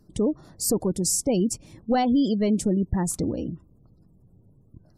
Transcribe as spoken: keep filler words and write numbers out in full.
Sokoto State, where he eventually passed away.